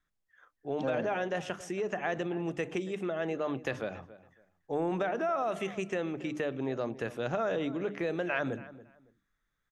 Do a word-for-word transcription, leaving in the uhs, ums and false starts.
ومن بعدها عندها شخصية عدم المتكيف مع نظام التفاهة. ومن بعدها في ختام كتاب نظام التفاهة يقول لك ما العمل؟